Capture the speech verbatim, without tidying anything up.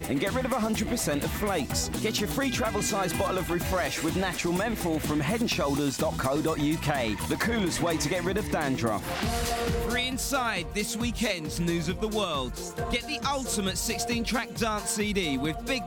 and get rid of one hundred percent of flakes. Get your free travel size bottle of Refresh with natural menthol from head and shoulders dot co dot U K. The coolest way to get rid of dandruff. Free inside this weekend's News of the World. Get the ultimate sixteen track dance C D with big